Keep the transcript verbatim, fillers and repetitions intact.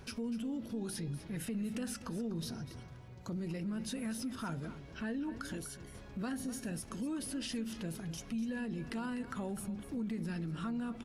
Schon so groß sind. Er findet das großartig. Kommen wir gleich mal zur ersten Frage. Hallo Chris, was ist das größte Schiff, das ein Spieler legal kaufen und in seinem Hangar